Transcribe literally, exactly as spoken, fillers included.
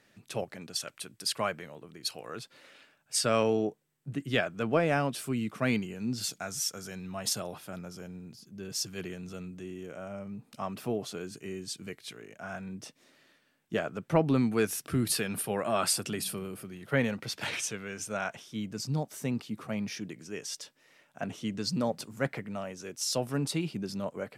talk intercepted describing all of these horrors. So, the, yeah, the way out for Ukrainians, as as in myself and as in the civilians and the um, armed forces, is victory. And yeah, the problem with Putin for us, at least for, for the Ukrainian perspective, is that he does not think Ukraine should exist. And he does not recognize its sovereignty. He does not rec-